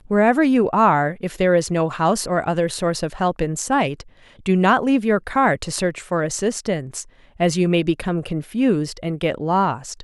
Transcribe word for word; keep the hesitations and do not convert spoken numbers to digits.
Wherever you are, if there is no house or other source of help in sight, do not leave your car to search for assistance, as you may become confused and get lost.